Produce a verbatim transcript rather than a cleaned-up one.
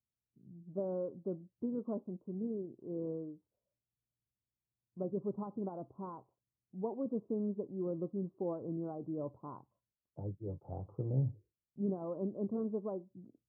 the the bigger question to me is, like, if we're talking about a pack, what were the things that you were looking for in your ideal pack? Ideal pack for me? You know, in, in terms of, like,